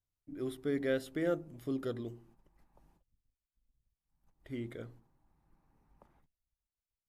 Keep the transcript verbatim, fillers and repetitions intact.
उस पे गैस पे या फुल कर लूँ? ठीक है।